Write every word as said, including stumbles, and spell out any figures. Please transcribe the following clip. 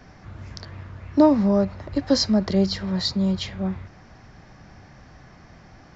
ну вот и посмотреть у вас нечего